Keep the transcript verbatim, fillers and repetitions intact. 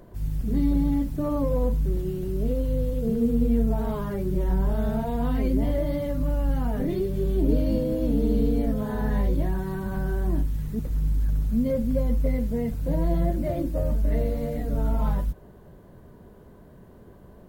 Ne topli vajaj, ne варила, не для тебе серденько крила.